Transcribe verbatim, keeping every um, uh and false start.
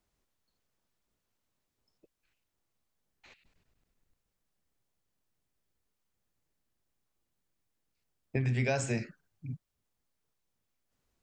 ¿Identificaste?